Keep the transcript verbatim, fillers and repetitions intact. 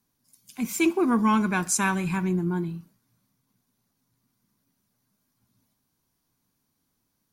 I think we were wrong about Sally having the money.